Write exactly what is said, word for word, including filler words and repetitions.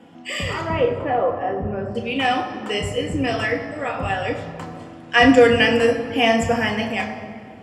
Alright, so as most of you know, this is Miller, the Rottweiler. I'm Jordan, I'm the hands behind the camera.